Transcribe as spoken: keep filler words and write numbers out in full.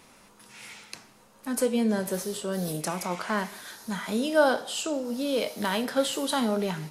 那这边呢，则是说你找找看哪一个树叶，哪一棵树上有两